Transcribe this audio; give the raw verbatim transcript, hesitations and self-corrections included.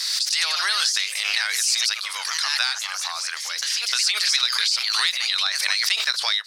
deal in real estate, and now it seems like you've overcome that in a positive way. So it seems to be like there's some grit in your life, and I think that's why you're